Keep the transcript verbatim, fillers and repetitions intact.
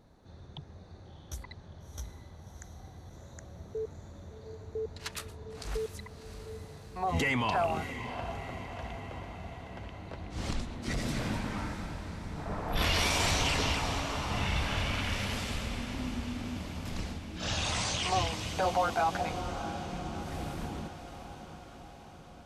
Move Game on. Tower. Move billboard balcony.